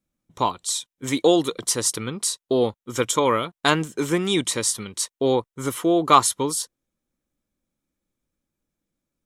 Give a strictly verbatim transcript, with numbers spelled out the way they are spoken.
parts: the Old Testament, or the Torah, and the New Testament, or the four Gospels.